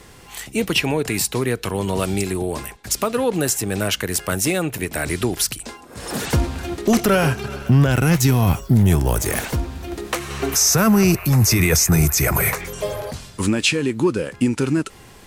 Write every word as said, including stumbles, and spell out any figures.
И почему эта история тронула миллионы? С подробностями наш корреспондент Виталий Дубский. Утро на радио «Мелодия». Самые интересные темы. В начале года интернет